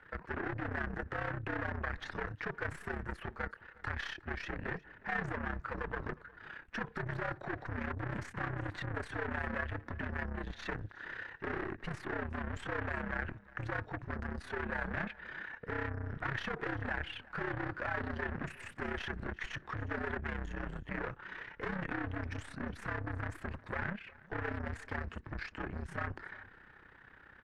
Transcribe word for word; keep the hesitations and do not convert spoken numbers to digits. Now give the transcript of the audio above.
O dönemde dar dolambaçlı, çok az sayıda sokak taş döşeli, her zaman kalabalık. Çok da güzel kokmuyor. Bunu İstanbul için de söylerler hep bu dönemler için. E, pis olduğunu söylerler, güzel kokmadığını söylerler. E, ahşap evler, kalabalık ailelerin üst üste yaşadığı küçük kulübelere benziyordu diyor. En öldürücü sınıfsal hastalıklar orayı mesken tutmuştu. İnsan